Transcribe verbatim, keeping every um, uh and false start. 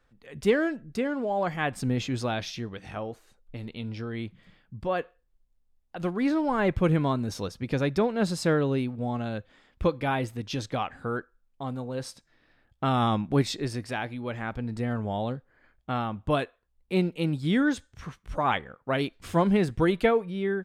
Darren Darren Waller had some issues last year with health and injury, but the reason why I put him on this list, because I don't necessarily want to put guys that just got hurt on the list, um, which is exactly what happened to Darren Waller. Um, but in, in years pr- prior, right, from his breakout year